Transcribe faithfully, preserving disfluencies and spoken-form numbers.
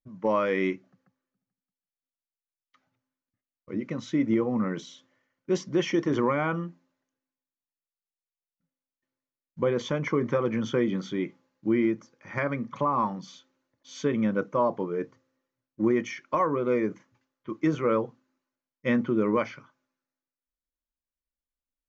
by, well, you can see the owners. This this shit is ran by the Central Intelligence Agency, with having clowns sitting at the top of it, which are related to Israel and to the Russia.